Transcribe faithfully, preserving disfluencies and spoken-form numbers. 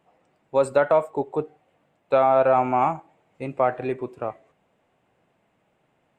was that of Kukutarama in Pataliputra.